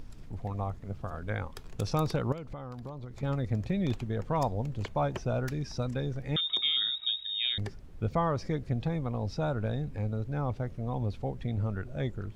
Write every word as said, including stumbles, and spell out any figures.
before knocking the fire down. The Sunset Road fire in Brunswick County continues to be a problem despite Saturdays, Sundays, and the fire escaped containment on Saturday and is now affecting almost fourteen hundred acres.